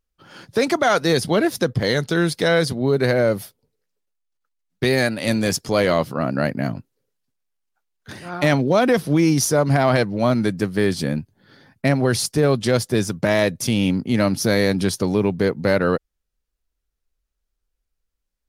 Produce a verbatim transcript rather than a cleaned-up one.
Think about this. What if the Panthers, guys, would have been in this playoff run right now? Wow. And what if we somehow had won the division and we're still just as a bad team, you know what I'm saying, just a little bit better?